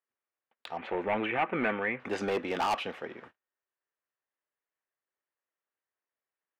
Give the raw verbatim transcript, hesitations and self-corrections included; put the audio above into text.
Um, so as long as you have the memory, this may be an option for you.